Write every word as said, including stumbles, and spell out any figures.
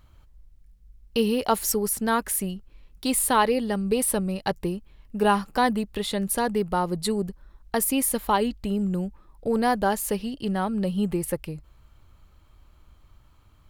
ਇਹ ਅਫ਼ਸੋਸਨਾਕ ਸੀ ਕਿ ਸਾਰੇ ਲੰਬੇ ਸਮੇਂ ਅਤੇ ਗ੍ਰਾਹਕਾਂ ਦੀ ਪ੍ਰਸ਼ੰਸਾ ਦੇ ਬਾਵਜੂਦ ਅਸੀਂ ਸਫ਼ਾਈ ਟੀਮ ਨੂੰ ਉਨ੍ਹਾਂ ਦਾ ਸਹੀ ਇਨਾਮ ਨਹੀਂ ਦੇ ਸਕੇ।